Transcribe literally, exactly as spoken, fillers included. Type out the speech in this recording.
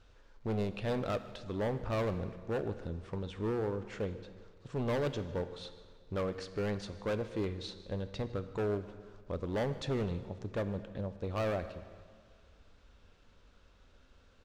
When he came up to the Long Parliament, brought with him from his rural retreat little knowledge of books, no experience of great affairs, and a temper galled by the long tyranny of the government and of the hierarchy.